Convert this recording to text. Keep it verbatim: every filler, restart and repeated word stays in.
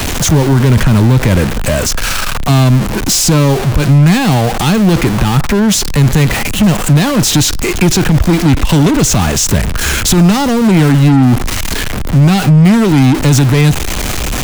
That's what we're going to kind of look at it as. Um, so, but now I look at doctors and think, you know, now it's just, it's a completely politicized thing. So not only are you not nearly as advanced